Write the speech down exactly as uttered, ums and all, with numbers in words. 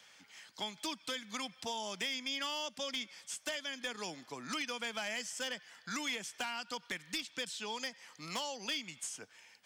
con tutto il gruppo dei Minopoli, Stefano Del Ronco. Lui doveva essere, lui è stato per dispersione no limits.